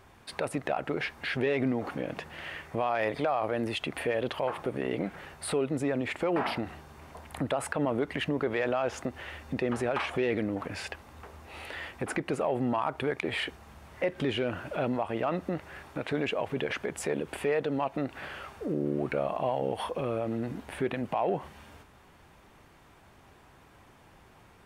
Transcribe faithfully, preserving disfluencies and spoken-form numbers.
dass sie dadurch schwer genug wird. Weil klar, wenn sich die Pferde drauf bewegen, sollten sie ja nicht verrutschen. Und das kann man wirklich nur gewährleisten, indem sie halt schwer genug ist. Jetzt gibt es auf dem Markt wirklich etliche äh, Varianten, natürlich auch wieder spezielle Pferdematten oder auch ähm, für den Bau.